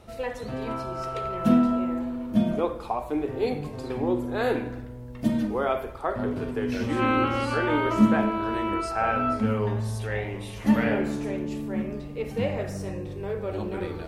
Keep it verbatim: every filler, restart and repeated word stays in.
Flatter beauties ignorant here. They'll coffin the ink to the world's end. Wear out the carpet with their shoes, earning respect. Earning respect. Have no strange friend. Have no strange friend. If they have sinned, nobody, nobody knows.